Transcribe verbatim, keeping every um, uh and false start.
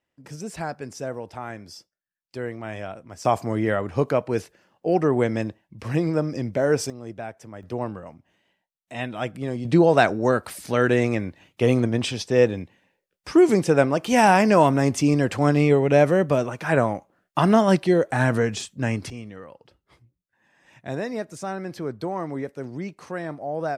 because this happened several times during my uh, my sophomore year. I would hook up with older women, bring them embarrassingly back to my dorm room. And like, you know, you do all that work flirting and getting them interested and proving to them like, yeah, I know I'm nineteen or twenty or whatever, but like, I don't, I'm not like your average nineteen year old. And then you have to sign them into a dorm where you have to re-cram all that